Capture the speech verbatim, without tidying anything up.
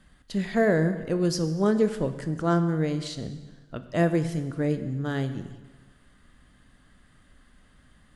To her, it was a wonderful conglomeration of everything great and mighty.